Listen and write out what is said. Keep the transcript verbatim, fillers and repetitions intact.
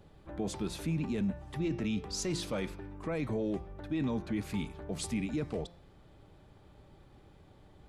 Posbus vier een twee drie ses vyf Craig Hall twee nul twee vier of stuur 'n e-pos